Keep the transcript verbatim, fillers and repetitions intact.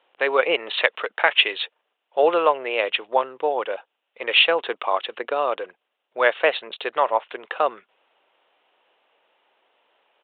They were in separate patches, all along the edge of one border, in a sheltered part of the garden, where pheasants did not often come.